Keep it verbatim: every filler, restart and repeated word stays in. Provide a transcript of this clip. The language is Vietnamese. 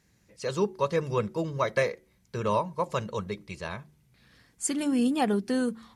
sẽ giúp có thêm nguồn cung ngoại tệ, từ đó góp phần ổn định tỷ giá. Xin lưu ý nhà đầu tư,